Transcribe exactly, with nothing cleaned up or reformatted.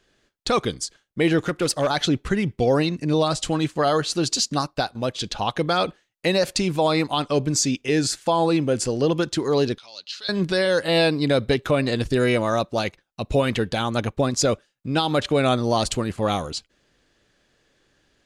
Tokens. Major cryptos are actually pretty boring in the last twenty-four hours, so there's just not that much to talk about. N F T volume on OpenSea is falling, but it's a little bit too early to call a trend there. And, you know, Bitcoin and Ethereum are up like a point or down like a point. So not much going on in the last twenty-four hours.